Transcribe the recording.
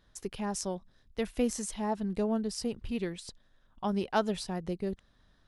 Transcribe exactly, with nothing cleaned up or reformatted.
the castle, their faces have and go unto Saint Peter's. On the other side they go